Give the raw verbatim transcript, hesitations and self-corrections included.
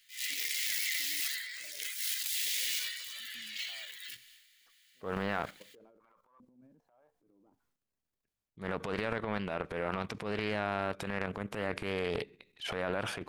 Pues mira, me lo podría recomendar, pero no te podría tener en cuenta ya que soy alérgico.